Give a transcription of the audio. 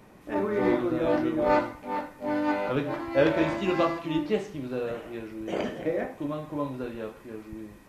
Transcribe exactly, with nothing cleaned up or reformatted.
Eh oui, on dirait un jeu. Avec, avec un style particulier, qu'est-ce qui vous a appris à jouer? Comment, comment vous aviez appris à jouer?